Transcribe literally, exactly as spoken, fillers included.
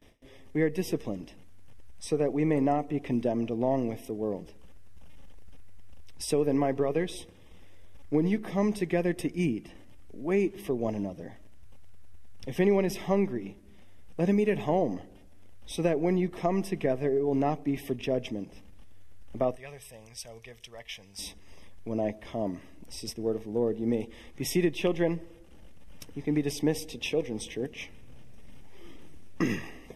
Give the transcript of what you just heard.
We are disciplined so that we may not be condemned along with the world. So then, my brothers, when you come together to eat, wait for one another. If anyone is hungry, let him eat at home, so that when you come together, it will not be for judgment. About the other things, I will give directions when I come. This is the word of the Lord. You may be seated, children. You can be dismissed to Children's Church.